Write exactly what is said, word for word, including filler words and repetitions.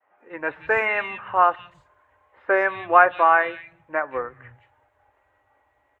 in the same host, same Wi-Fi network.